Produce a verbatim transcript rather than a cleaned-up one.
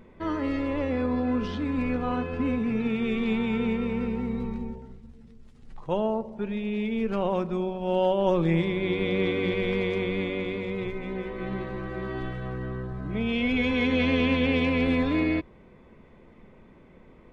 Ko prirodu voli, mili.